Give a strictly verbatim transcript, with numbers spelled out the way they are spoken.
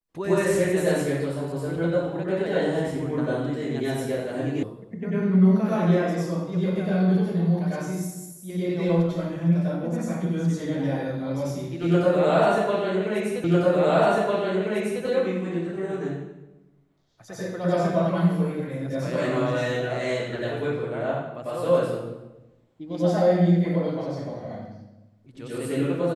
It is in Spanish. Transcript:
Puede ser que sean ciertas cosas, pero tampoco creo que te vayas a decir por tanto y te digan ciertas. Yo nunca haría eso. Y ahorita nosotros tenemos casi siete, ocho años en esta cosa, que yo enseñaría algo así. Y no te acordabas hace cuatro años que le dijiste, y no te acordabas hace cuatro años que le dijiste lo mismo y yo te pregunté. Hace, pero hace cuatro años fue diferente. Bueno, eh, ya fue, ¿verdad? Pasó eso. Y vos sabés bien qué fue lo que pasó hace cuatro años. Y yo sé lo que pasó.